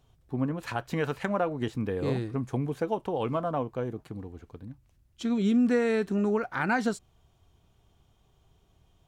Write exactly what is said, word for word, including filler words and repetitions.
부모님은 사 층에서 생활하고 계신데요. 예. 그럼 종부세가 또 얼마나 나올까요? 이렇게 물어보셨거든요. 지금 임대 등록을 안 하셨